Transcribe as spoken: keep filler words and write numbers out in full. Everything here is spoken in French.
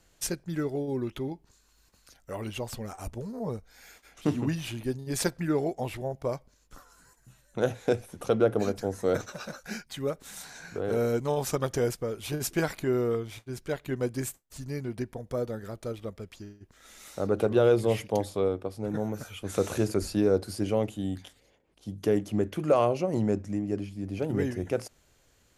sept mille euros au loto. Alors les gens sont là, ah bon? Je dis oui, j'ai gagné sept mille euros en jouant pas. C'est très bien comme réponse, ouais. Tu vois? Ouais. Euh, non, ça m'intéresse pas. J'espère que j'espère que ma destinée ne dépend pas d'un grattage d'un papier. Ah bah t'as bien raison, je pense. Euh, personnellement, moi, je trouve ça triste aussi, euh, tous ces gens qui, qui, qui, qui mettent tout de leur argent, ils mettent les- il y a des, il y a des gens, ils Oui, mettent oui. quatre